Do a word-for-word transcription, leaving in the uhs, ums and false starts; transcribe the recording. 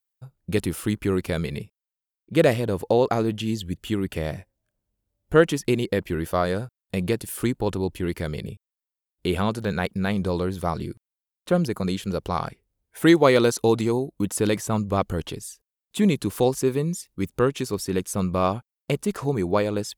Get your free Puricare Mini. Get ahead of all allergies with Puricare. Purchase any air purifier and get a free portable Puricare Mini. one hundred ninety-nine dollars value. Terms and conditions apply. Free wireless audio with select soundbar purchase. Tune into Fall Savings with purchase of select soundbar and take home a wireless